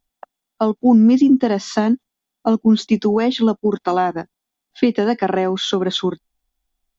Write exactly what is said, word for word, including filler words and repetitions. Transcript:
El punt més interessant el constitueix la portalada, feta de carreus sobresortint.